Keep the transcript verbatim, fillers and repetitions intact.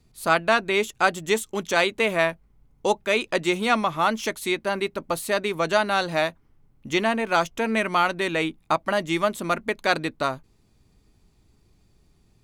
ਸਾਡਾ ਦੇਸ਼ ਅੱਜ ਜਿਸ ਉਚਾਈ 'ਤੇ ਹੈ, ਉਹ ਕਈ ਅਜਿਹੀਆਂ ਮਹਾਨ ਸ਼ਖਸੀਅਤਾਂ ਦੀ ਤਪੱਸਿਆ ਦੀ ਵਜ੍ਹਾ ਨਾਲ ਹੈ, ਜਿਨ੍ਹਾਂ ਨੇ ਰਾਸ਼ਟਰ ਨਿਰਮਾਣ ਦੇ ਲਈ ਆਪਣਾ ਜੀਵਨ ਸਮਰਪਿਤ ਕਰ ਦਿੱਤਾ।